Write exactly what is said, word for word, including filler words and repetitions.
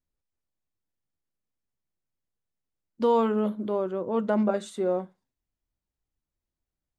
Doğru, doğru. Oradan başlıyor.